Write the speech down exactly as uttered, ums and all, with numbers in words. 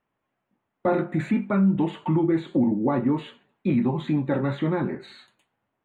Participan dos clubes uruguayos y dos internacionales.